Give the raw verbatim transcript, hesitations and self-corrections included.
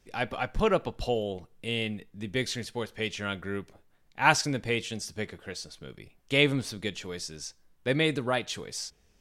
I, I put up a poll in the Big Screen Sports Patreon group asking the patrons to pick a Christmas movie. Gave them some good choices. They made the right choice.